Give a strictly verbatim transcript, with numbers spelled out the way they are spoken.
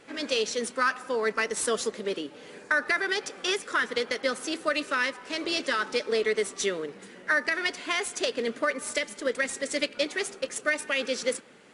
Recommendations brought forward by the Social Committee. Our government is confident that Bill C forty-five can be adopted later this June. Our government has taken important steps to address specific interests expressed by Indigenous